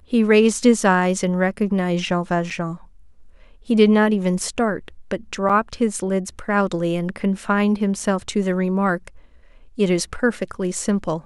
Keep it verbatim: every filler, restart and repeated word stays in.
He raised his eyes and recognized Jean Valjean. He did not even start, but dropped his lids proudly and confined himself to the remark, "It is perfectly simple."